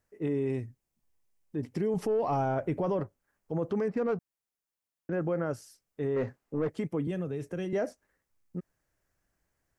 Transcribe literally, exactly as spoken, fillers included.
eh, el triunfo a Ecuador. Como tú mencionas, tener buenas, eh, un equipo lleno de estrellas